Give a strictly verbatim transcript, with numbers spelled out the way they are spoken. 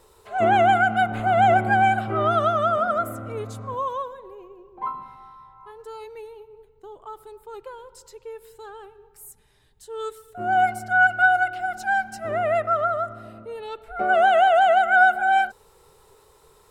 To give thanks to things done by the kitchen table in a prayer of